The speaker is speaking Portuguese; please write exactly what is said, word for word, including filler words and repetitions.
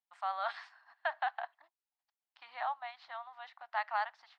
Tô falando que realmente eu não vou escutar. Claro que se